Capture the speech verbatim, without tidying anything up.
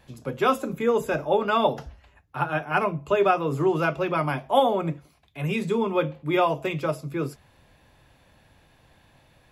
But Justin Fields said, oh no, I, I don't play by those rules. I play by my own. And he's doing what we all think Justin Fields